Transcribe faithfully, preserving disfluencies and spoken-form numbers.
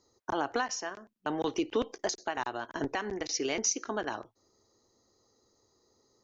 A la plaça, la multitud esperava en tant de silenci com a dalt.